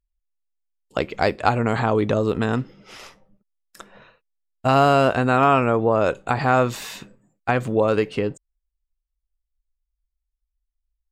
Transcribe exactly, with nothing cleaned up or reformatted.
Like, I, I don't know how he does it, man. Uh, and then I don't know what. I have, I have What Are the Kids?